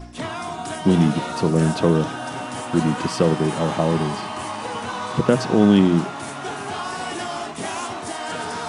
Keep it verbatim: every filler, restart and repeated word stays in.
We need to learn Torah. We need to celebrate our holidays. But that's only